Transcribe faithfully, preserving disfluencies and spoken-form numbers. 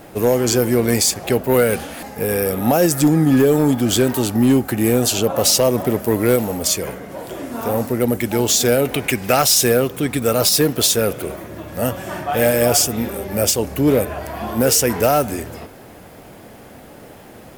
Drogas e a violência, que é o ProERD. É, mais de um milhão e duzentas mil crianças já passaram pelo programa, Maciel. Então é um programa que deu certo, que dá certo e que dará sempre certo. Né? É essa, nessa altura, nessa idade,